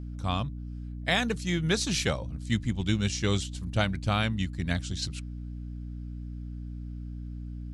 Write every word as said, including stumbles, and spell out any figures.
com. And if you miss a show, a few people do miss shows from time to time, you can actually subscribe